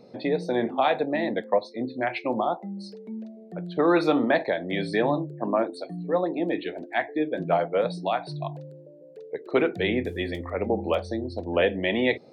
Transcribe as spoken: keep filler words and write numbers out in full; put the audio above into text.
and in high demand across international markets. A tourism mecca, New Zealand promotes a thrilling image of an active and diverse lifestyle. But could it be that these incredible blessings have led many